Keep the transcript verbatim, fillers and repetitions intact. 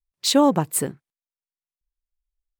懲罰。